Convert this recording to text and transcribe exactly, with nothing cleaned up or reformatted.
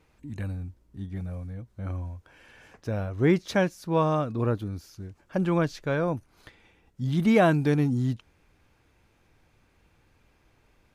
이라는 얘기가 나오네요. 어. 자, 레이 찰스와 노라 존스. 한종환 씨가요. 일이 안 되는 이